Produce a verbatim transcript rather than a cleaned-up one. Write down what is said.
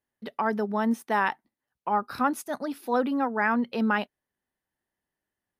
are the ones that are constantly floating around in my